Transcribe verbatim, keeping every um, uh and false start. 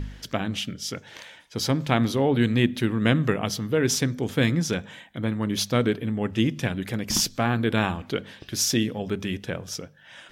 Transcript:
expansions. Uh, so sometimes all you need to remember are some very simple things, uh, and then when you study it in more detail, you can expand it out uh, to see all the details. Uh,